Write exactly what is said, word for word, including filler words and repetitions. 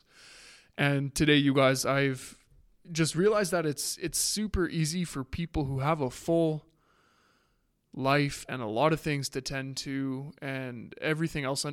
And today, you guys, I've just realized that it's it's super easy for people who have a full life and a lot of things to tend to and everything else on